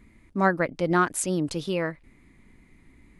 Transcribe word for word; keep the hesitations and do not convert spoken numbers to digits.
Margaret did not seem to hear.